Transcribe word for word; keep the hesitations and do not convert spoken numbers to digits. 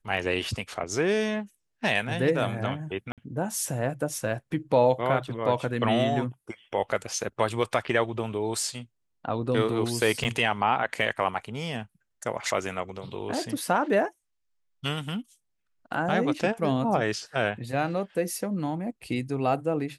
Mas aí a gente tem que fazer. É, né? A gente De- dá, dá um é, jeito, né? dá certo, dá certo. Pipoca, Pode, pipoca pode. de Pronto, milho, pipoca dá certo. Pode botar aquele algodão doce. algodão Eu, eu sei quem doce. tem a ma aque- aquela maquininha, aquela fazendo algodão É, tu doce. sabe, é? Uhum. Ah, eu vou Aí, até ver pronto. falar isso. É. Já anotei seu nome aqui do lado da lista